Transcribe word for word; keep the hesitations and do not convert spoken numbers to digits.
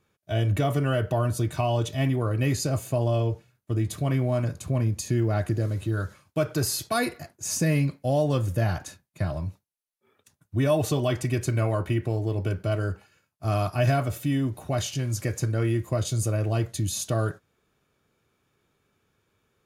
and governor at Barnsley College, and you were an A S E F fellow for the twenty-one twenty-two academic year. But despite saying all of that, Callum, we also like to get to know our people a little bit better. Uh, I have a few questions, get to know you questions that I'd like to start.